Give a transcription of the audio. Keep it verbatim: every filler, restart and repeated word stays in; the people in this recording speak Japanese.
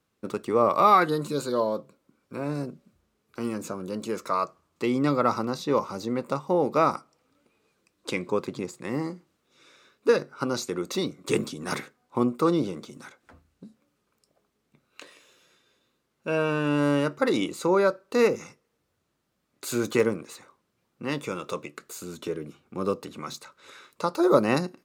の時は、ああ元気ですよ、ね、何々さんも元気ですかって言いながら話を始めた方が健康的ですね。で、話してるうちに元気になる。本当に元気になる。えー、やっぱりそうやって続けるんですよ。ね、今日のトピック続けるに戻ってきました。例えばね、